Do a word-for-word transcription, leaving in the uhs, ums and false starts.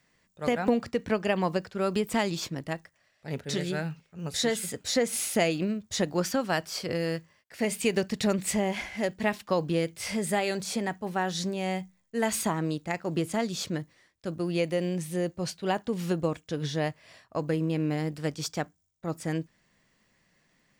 Program? te punkty programowe, które obiecaliśmy, tak? Panie premierze, Czyli przez, przez Sejm przegłosować y, kwestie dotyczące praw kobiet, zająć się na poważnie lasami, tak? Obiecaliśmy. To był jeden z postulatów wyborczych, że obejmiemy dwadzieścia procent